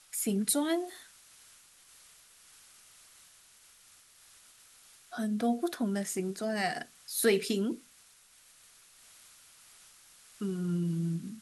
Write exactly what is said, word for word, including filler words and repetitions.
行砖，很多不同的形状啊，水瓶，嗯，